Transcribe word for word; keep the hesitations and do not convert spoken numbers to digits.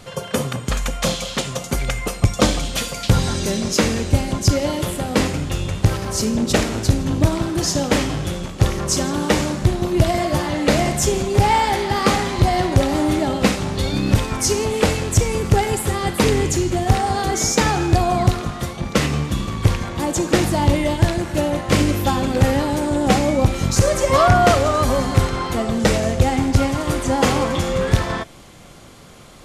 跟着感觉走，紧抓着梦的手，脚步越来越轻，越来越温柔，轻轻挥洒自己的笑容，爱情会在任何地方留。书姐，跟着感觉走。